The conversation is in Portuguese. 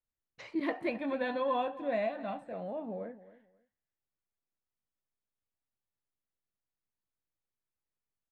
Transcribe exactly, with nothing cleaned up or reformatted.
Já tem que mudar no outro, é. Nossa, é um horror.